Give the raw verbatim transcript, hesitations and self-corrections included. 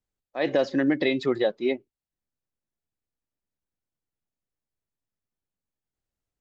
भाई दस मिनट में ट्रेन छूट जाती है।